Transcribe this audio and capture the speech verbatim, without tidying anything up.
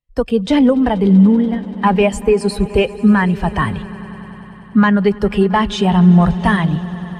che già l'ombra del nulla avea steso su te mani fatali. M'hanno detto che i baci eran mortali